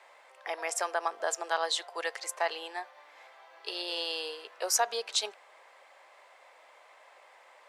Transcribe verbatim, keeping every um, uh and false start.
a imersão das mandalas de cura cristalina. E eu sabia que tinha